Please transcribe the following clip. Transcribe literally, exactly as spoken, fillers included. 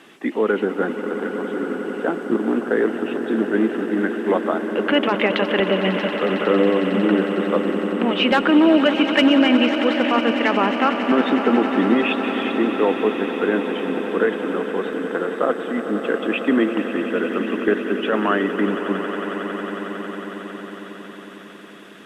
di ore d'evento. Urmând ca el să-și obțină venitul din exploatare. Cât va fi această ore d'evento? Încă nu este stabil. Bun, și dacă nu găsiți pe nimeni dispus să facă treaba asta? Noi suntem optimiști, știm că au fost experiențe și în București, unde au fost interesați și din ceea ce știm există interes, pentru că este cea mai bine